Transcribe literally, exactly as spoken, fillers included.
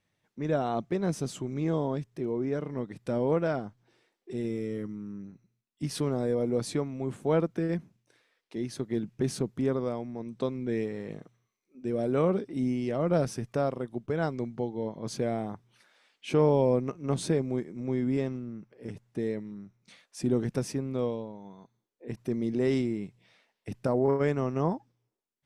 Mira, apenas asumió este gobierno que está ahora, em, hizo una devaluación muy fuerte que hizo que el peso pierda un montón de, de valor y ahora se está recuperando un poco. O sea, yo no, no sé muy, muy bien este, mm, si lo que está haciendo este Milei está bueno o no,